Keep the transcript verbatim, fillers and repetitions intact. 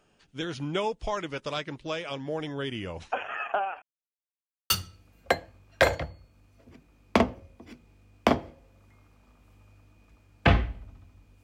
There's no part of it that I can play on morning radio.